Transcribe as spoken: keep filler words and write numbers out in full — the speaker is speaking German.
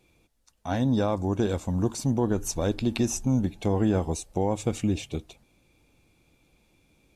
Ein Jahr wurde er vom Luxemburger Zweitligisten Viktoria Rosport verpflichtet.